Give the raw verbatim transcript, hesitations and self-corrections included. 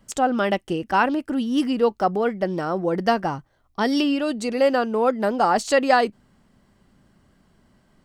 Install ಮಾಡಕ್ಕೆ ಕಾರ್ಮಿಕ್ರು ಈಗ ಇರೋ ಕಬೋರ್ಡ್-ಅನ್ನ ಒಡ್ದಾಗ ಅಲ್ಲಿ ಇರೋ ಜಿರಳೆನ ನೋಡ್ ನಂಗ್ ಆಶ್ಚರ್ಯ ಆಯ್ತು.